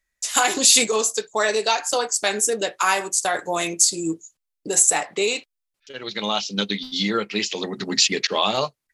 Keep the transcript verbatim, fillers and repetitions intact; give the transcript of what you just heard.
time she goes to court. It got so expensive that I would start going to the set date. Said it was going to last another year at least, till we'd see a trial.